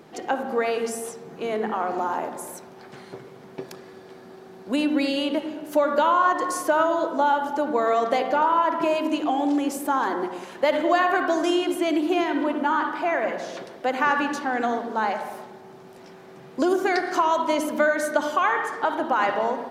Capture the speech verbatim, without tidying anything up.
Of grace in our lives. We read, "For God so loved the world that God gave the only Son, that whoever believes in him would not perish, but have eternal life." Luther called this verse the heart of the Bible